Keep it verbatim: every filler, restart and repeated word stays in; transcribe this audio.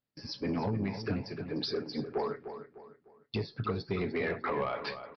has been always considered themselves important just because they wear cravat.